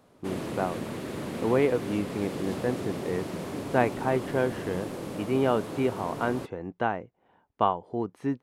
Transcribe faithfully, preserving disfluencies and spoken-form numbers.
means about. A way of using it in a sentence is 在开车时一定要系好安全带，保护自己